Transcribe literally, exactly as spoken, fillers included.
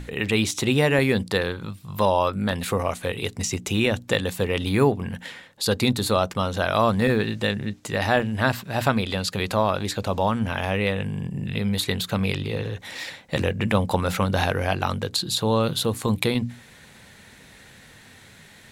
registrerar ju inte vad människor har för etnicitet eller för religion. Så att det är inte så att man säger, ja nu, det, det här, den här, här familjen ska vi ta, vi ska ta barnen här, här är en, en muslimsk familj eller de kommer från det här och det här landet. Så, så funkar ju inte.